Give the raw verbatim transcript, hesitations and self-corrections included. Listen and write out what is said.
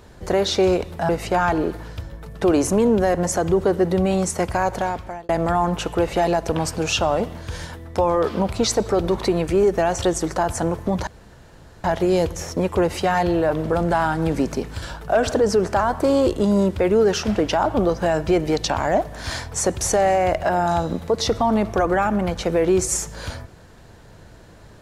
Treshi kryefjalë turizmin dhe me sa duket dhe dy mijë e njëzet e katër paralajmëron që kryefjala të mos ndryshojë, por nuk ishte produkti një viti dhe as rezultat se nuk mund të arrihet një kryefjalë brenda një viti. Është rezultati i një periudhe shumë të gjatë, do të thoya dhjetë vjeçare, sepse uh, po të shikoni programin e qeverisë